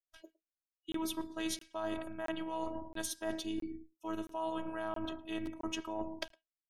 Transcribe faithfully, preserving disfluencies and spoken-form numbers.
He was replaced by Emmanuel Naspetti for the following round in Portugal.